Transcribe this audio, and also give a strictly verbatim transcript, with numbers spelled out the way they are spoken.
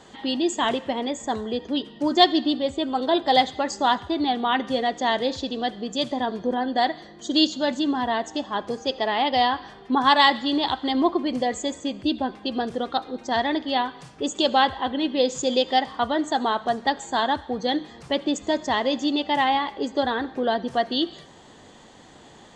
पीली साड़ी पहने सम्मिलित हुई। पूजा विधि में से मंगल कलश पर स्वास्थ्य निर्माण जैनाचार्य श्रीमद विजय धर्म धुरंधर श्री ईश्वर जी महाराज के हाथों से कराया गया। महाराज जी ने अपने मुख बिंदर से सिद्धि भक्ति मंत्रों का उच्चारण किया। इसके बाद अग्निवेश से लेकर हवन समापन तक सारा पूजन प्रतिष्ठाचार्य जी ने कराया। इस दौरान कुलाधिपति